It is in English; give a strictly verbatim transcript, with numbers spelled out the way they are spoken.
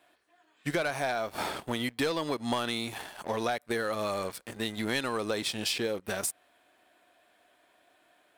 you got to have, when you're dealing with money or lack thereof, and then you're in a relationship that's